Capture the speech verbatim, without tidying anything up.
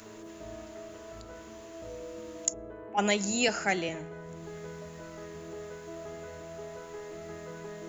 Понаехали.